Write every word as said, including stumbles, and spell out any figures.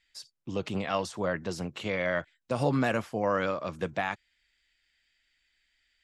looking elsewhere, doesn't care. The whole metaphor of the back